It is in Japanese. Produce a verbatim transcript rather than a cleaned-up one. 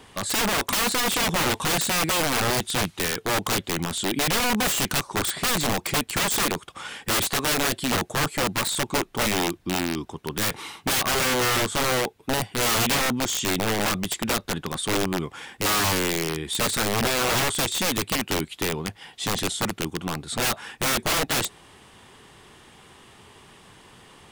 政府は感染症法の改正原案についてを書いています。医療物資確保、平時の強制力と、えー、従わない企業公表罰則ということで、まあ、あのー、そのね、医療物資の備蓄であったりとかそういう部分、えー、生産予定を要請しできるという規定をね、新設するということなんですが、えー、これに対して